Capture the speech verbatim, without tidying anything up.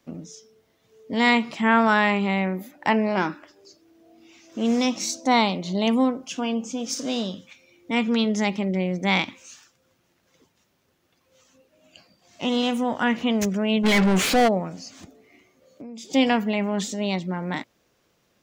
like how I have unlocked the next stage, level twenty-three. That means I can do that. A level I can breed level fours instead of level three as my max.